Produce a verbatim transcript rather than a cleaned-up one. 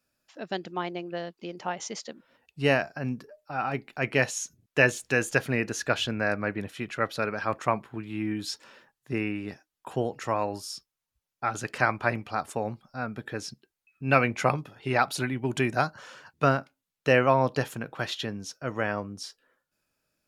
of undermining the the entire system. Yeah, and I I guess there's there's definitely a discussion there, maybe in a future episode, about how Trump will use the court trials as a campaign platform, um, because knowing Trump, he absolutely will do that. But there are definite questions around